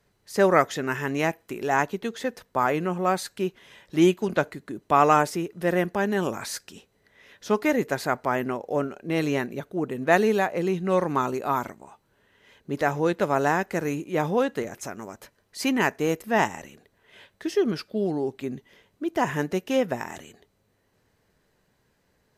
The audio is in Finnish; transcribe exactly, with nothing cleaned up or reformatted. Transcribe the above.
Seurauksena hän jätti lääkitykset, paino laski, liikuntakyky palasi, verenpaine laski. Sokeritasapaino on neljän ja kuuden välillä eli normaali arvo. Mitä hoitava lääkäri ja hoitajat sanovat? Sinä teet väärin. Kysymys kuuluukin, mitä hän tekee väärin?